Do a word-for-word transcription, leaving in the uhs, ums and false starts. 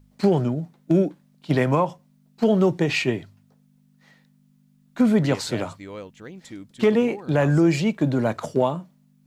pour nous ou qu'il est mort pour nos péchés. Que veut dire cela? Quelle est la logique de la croix